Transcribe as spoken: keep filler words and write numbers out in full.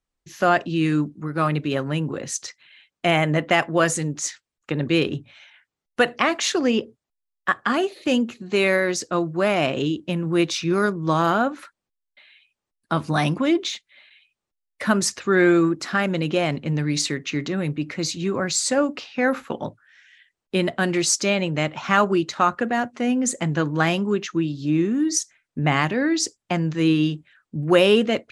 thought you were going to be a linguist and that that wasn't going to be. But actually, I think there's a way in which your love of language comes through time and again in the research you're doing, because you are so careful in understanding that how we talk about things and the language we use matters, and the way that